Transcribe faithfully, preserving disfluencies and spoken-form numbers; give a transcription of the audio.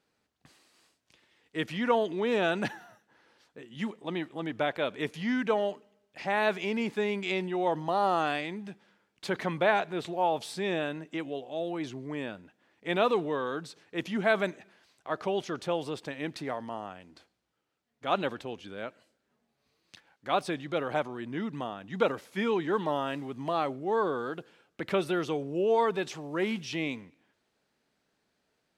If you don't win, you let me let me back up. If you don't have anything in your mind to combat this law of sin, it will always win. In other words, if you haven't, our culture tells us to empty our mind. God never told you that. God said you better have a renewed mind. You better fill your mind with my word, because there's a war that's raging.